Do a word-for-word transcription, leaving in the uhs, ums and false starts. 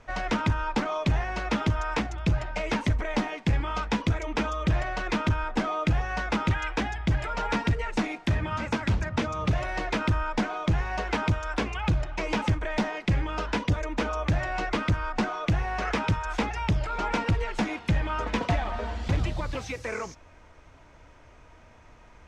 siete rompe.